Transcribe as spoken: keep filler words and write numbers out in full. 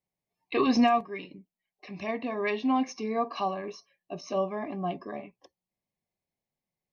It was now green, compared to original exterior colors of silver and light gray.